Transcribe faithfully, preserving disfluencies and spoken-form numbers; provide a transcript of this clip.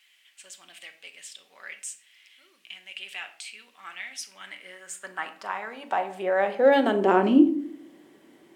So it's one of their biggest awards. Ooh. And they gave out two honors. One is The Night Diary by Veera Hiranandani.